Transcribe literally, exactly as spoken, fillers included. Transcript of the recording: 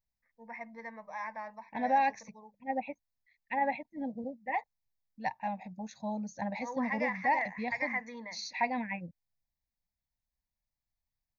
وبحب لما ابقى قاعده على البحر انا بقى اشوف عكسك. الغروب. انا بحس انا بحس ان الغروب ده، لا انا ما بحبوش خالص. انا بحس هو ان حاجه الغروب ده حاجه حاجه بياخد حزينه. ش- حاجه معايا.